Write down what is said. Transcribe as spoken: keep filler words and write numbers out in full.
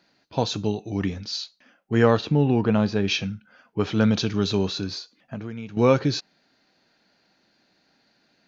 Possible audience. We are a small organization with limited resources, and we need workers